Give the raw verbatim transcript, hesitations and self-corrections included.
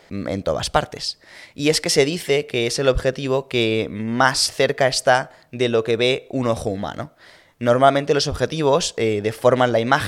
en todas partes. Y es que se dice que es el objetivo que más cerca está de lo que ve un ojo humano. Normalmente los objetivos eh, deforman la imagen